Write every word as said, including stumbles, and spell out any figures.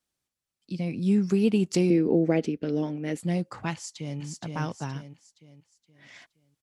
you know, you really do already belong. There's no question about that.